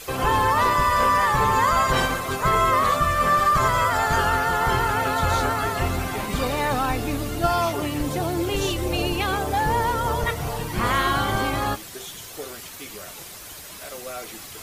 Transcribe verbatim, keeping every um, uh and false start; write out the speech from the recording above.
This is quarter inch pea gravel. That allows you to